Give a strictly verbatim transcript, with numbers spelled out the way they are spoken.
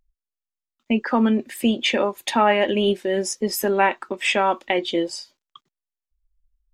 A common feature of tire levers is the lack of sharp edges.